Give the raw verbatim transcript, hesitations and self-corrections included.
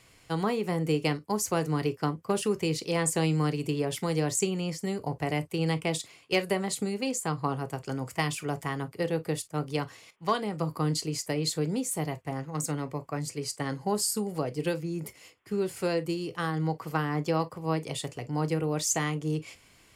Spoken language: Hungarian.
A mai vendégem Oswald Marika, Kossuth és Jászai Mari díjas magyar színésznő, operetténekes, érdemes művész, a Halhatatlanok Társulatának örökös tagja. Van-e bakancslista is, hogy mi szerepel azon a bakancslistán? Hosszú vagy rövid, külföldi álmok, vágyak, vagy esetleg magyarországi?